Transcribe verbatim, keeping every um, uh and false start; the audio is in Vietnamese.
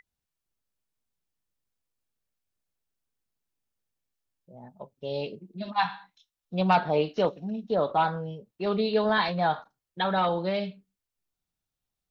Dạ, ok. Nhưng mà nhưng mà thấy kiểu cũng kiểu toàn yêu đi yêu lại nhờ, đau đầu ghê.